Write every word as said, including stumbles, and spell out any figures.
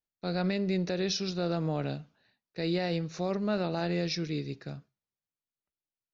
Pagament d'interessos de demora, que hi ha informe de l'àrea jurídica.